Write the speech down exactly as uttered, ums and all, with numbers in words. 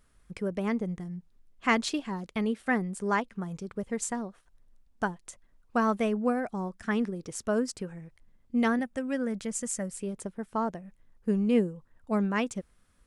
to abandon them, had she had any friends like-minded with herself. But, while they were all kindly disposed to her, none of the religious associates of her father, who knew, or might have